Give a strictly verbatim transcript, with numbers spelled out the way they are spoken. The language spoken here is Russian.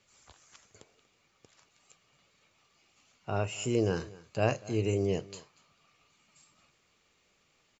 афина да или нет